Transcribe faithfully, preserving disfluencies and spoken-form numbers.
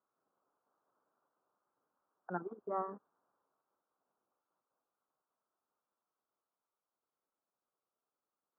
Maravilla.